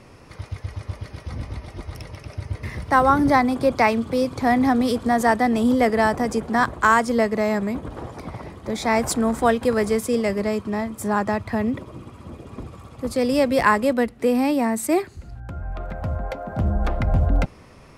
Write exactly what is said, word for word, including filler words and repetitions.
तवांग जाने के टाइम पे ठंड हमें इतना ज़्यादा नहीं लग रहा था जितना आज लग रहा है हमें, तो शायद स्नोफॉल के वजह से ही लग रहा है इतना ज़्यादा ठंड। तो चलिए अभी आगे बढ़ते हैं यहाँ से।